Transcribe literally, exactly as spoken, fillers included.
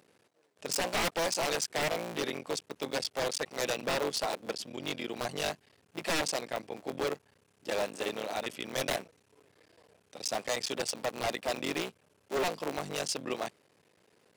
Tersangka A P S alias Karen diringkus petugas Polsek Medan Baru saat bersembunyi di rumahnya di kawasan Kampung Kubur, Jalan Zainul Arifin, Medan. Tersangka yang sudah sempat melarikan diri pulang ke rumahnya sebelum